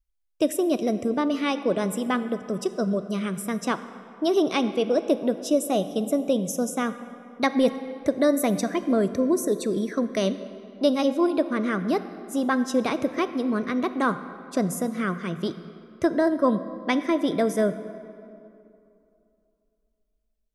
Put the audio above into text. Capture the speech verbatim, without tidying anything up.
Tiệc sinh nhật lần thứ ba mươi hai của đoàn Di Bang được tổ chức ở một nhà hàng sang trọng. Những hình ảnh về bữa tiệc được chia sẻ khiến dân tình xôn xao. Đặc biệt, thực đơn dành cho khách mời thu hút sự chú ý không kém. Để ngày vui được hoàn hảo nhất, Di Bang chiêu đãi thực khách những món ăn đắt đỏ, chuẩn sơn hào hải vị. Thực đơn gồm bánh khai vị đầu giờ,